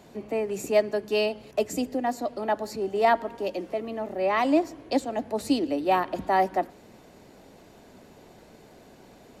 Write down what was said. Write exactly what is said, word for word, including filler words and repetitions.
diciendo que existe una, una posibilidad porque en términos reales eso no es posible, ya está descartado.